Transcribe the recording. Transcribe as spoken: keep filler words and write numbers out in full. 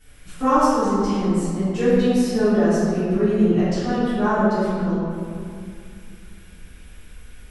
Frost was intense, and drifting snow dust made breathing at times rather difficult.